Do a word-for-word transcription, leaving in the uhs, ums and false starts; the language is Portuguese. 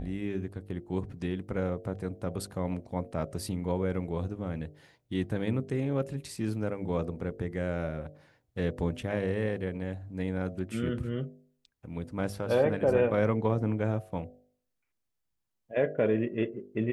ali com aquele corpo dele pra, pra tentar buscar um contato, assim, igual o Aaron Gordon vai, né? E também não tem o atleticismo do Aaron Gordon pra pegar é, ponte aérea, né? Nem nada do tipo. Uhum. É muito mais fácil É, finalizar com o cara, Aaron Gordon no garrafão. é, cara, ele, ele,